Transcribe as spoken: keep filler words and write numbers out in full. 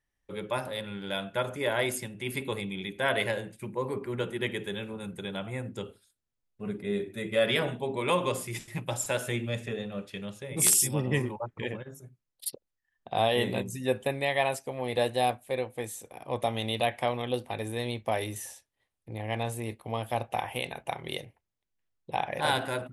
Lo que pasa, en la Antártida hay científicos y militares. Supongo que uno tiene que tener un entrenamiento, porque te quedarías un poco loco si pasás seis meses de noche, no sé, y encima en un Sí. lugar como ese. Ay, no, Eh, sí, yo tenía ganas como ir allá, pero pues, o también ir acá a uno de los bares de mi país. Tenía ganas de ir como a Cartagena también, la verdad. ah,